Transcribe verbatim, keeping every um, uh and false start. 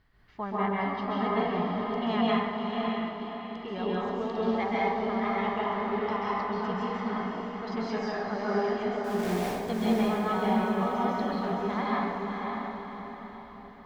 Format control again, and fields will set parameter procedure code, and then